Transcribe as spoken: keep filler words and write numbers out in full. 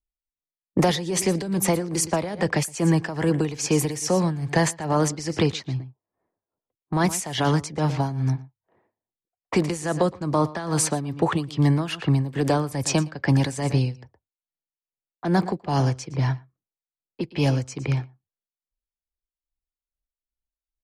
Даже если в доме царил беспорядок, а стенные ковры были все изрисованы, ты оставалась безупречной. Мать сажала тебя в ванну. Ты беззаботно болтала своими пухленькими ножками и наблюдала за тем, как они розовеют. Она купала тебя и пела тебе.